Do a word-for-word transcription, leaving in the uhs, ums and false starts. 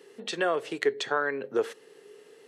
to know if he could turn the